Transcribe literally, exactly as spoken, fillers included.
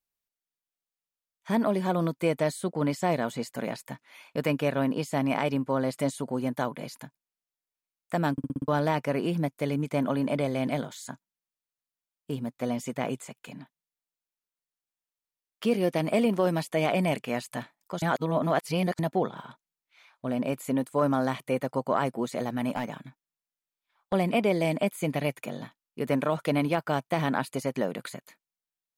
Hän oli halunnut tietää sukuni sairaushistoriasta, joten kerroin isän ja äidin puoleisten sukujen taudeista. Tämän kuultuaan lääkäri ihmetteli, miten olin edelleen elossa. Ihmettelen sitä itsekin. Kirjoitan elinvoimasta ja energiasta, koska tulonut siinä pulaa. Olen etsinyt voimanlähteitä koko aikuiselämäni ajan. Olen edelleen etsintäretkellä, joten rohkenen jakaa tähän astiset löydökset.